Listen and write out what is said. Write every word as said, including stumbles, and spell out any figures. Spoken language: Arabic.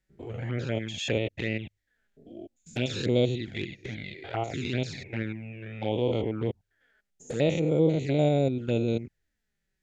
وحمزة الشاعري في نفس الوقت بي- بيعقد نفس من الموضوع ده كله. في الآخر بقول لك لا، ال-